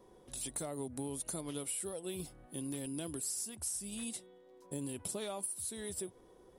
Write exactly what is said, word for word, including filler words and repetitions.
The Chicago Bulls coming up shortly in their number six seed in the playoff series that